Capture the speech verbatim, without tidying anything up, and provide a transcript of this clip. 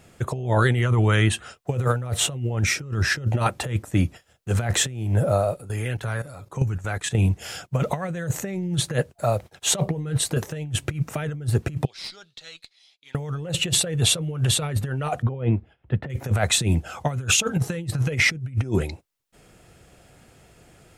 or any other ways, whether or not someone should or should not take the the vaccine, uh, the anti-COVID vaccine. But are there things that, uh, supplements, that things, pe- vitamins that people should take in order, let's just say that someone decides they're not going to take the vaccine. Are there certain things that they should be doing?